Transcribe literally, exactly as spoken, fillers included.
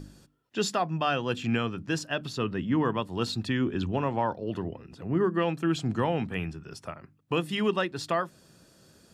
Just stopping by to let you know that this episode that you are about to listen to is one of our older ones, and we were going through some growing pains at this time. But if you would like to start